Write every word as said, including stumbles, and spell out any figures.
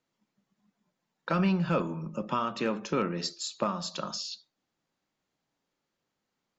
Coming home, a party of tourists passed us.